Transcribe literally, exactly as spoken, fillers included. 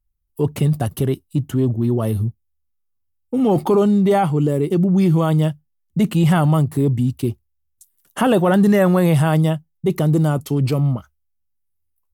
oke ntakịrị ịtụ egwu ịwa ihu. Ụmụ okoro ndị ahụ lere egbugbu ihu anya dịka ihe àmà nke obi ike. Ha lekwara ndị na-enweghị ha anya dịka ndị na-atụ ụjọ mma.